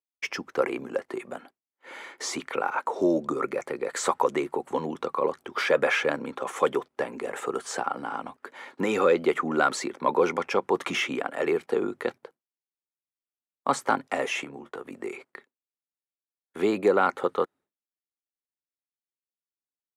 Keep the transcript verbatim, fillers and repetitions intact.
s csukta rémületében. Sziklák, hógörgetegek, szakadékok vonultak alattuk sebesen, mintha fagyott tenger fölött szállnának. Néha egy-egy hullámszírt magasba csapott, kis híján elérte őket, aztán elsimult a vidék. Vége láthatatlan,